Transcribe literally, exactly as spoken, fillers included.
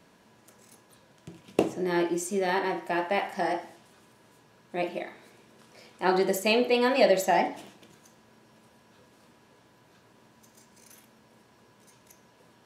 So now you see that I've got that cut right here. Now I'll do the same thing on the other side.